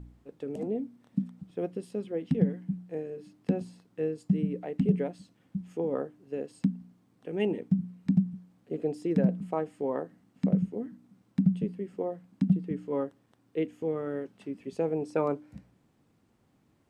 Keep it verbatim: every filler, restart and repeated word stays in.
a domain name. So what this says right here is this is the I P address for this domain name. You can see that five four five four two three four two three four eight four two three seven and so on.